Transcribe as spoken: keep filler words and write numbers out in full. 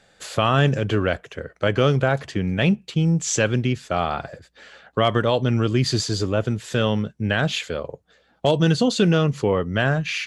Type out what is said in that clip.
Find a director by going back to nineteen seventy-five. Robert Altman releases his eleventh film, Nashville. Altman is also known for MASH